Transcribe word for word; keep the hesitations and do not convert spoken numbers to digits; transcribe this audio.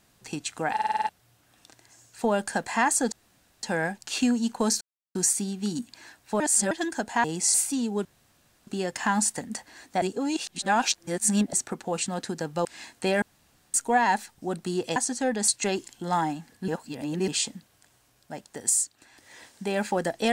voltage graph. For a capacitor, Q equals to C V. For a certain capacity, C would be a constant, that the induction is proportional to the voltage. Therefore, this graph would be a capacitor, the straight line, like this. Therefore, the